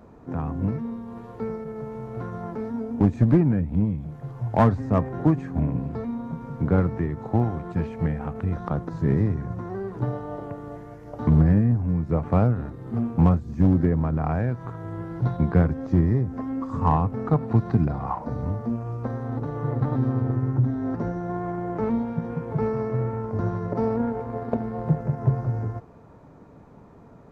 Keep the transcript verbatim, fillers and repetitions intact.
हूं, कुछ भी नहीं और सब कुछ हूं गर देखो चश्मे हकीकत से। मैं हूं ज़फर मस्जूद मलाइक गरचे खाक का पुतला हूं।